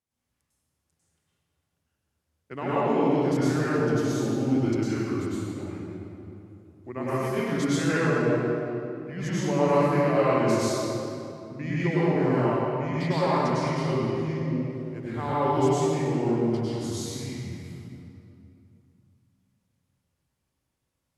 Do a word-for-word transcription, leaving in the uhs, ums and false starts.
And although this parable is just a little bit different this morning, when I think of this parable, usually what I think about is me going out, me trying to teach other people, and how those people are going to receive.